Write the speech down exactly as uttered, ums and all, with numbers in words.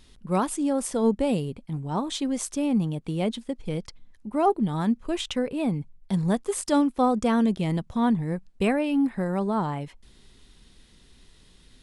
Graciosa obeyed, and while she was standing at the edge of the pit, Grognon pushed her in and let the stone fall down again upon her, burying her alive.